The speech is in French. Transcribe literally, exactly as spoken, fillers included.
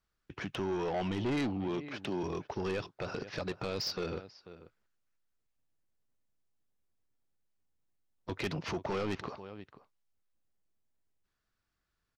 Plutôt en mêlée ou euh, plutôt euh, courir, pas, faire des passes euh... Ok, donc faut courir vite quoi.